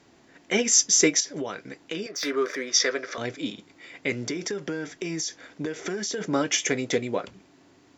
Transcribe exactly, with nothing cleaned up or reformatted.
X six one eight zero three seven five E and date of birth is the first of March twenty twenty-one.